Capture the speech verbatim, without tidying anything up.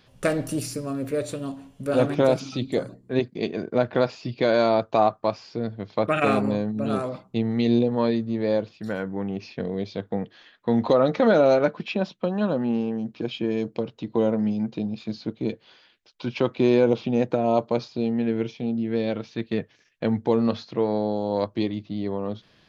Tantissimo, mi piacciono La veramente classica, tanto. le- la classica tapas fatta Bravo, in, mi- bravo. in mille modi diversi. Beh, è buonissimo questo, con- concordo. Anche a me la, la cucina spagnola mi, mi piace particolarmente, nel senso che tutto ciò che alla fine è tapas in mille versioni diverse, che è un po' il nostro aperitivo, no?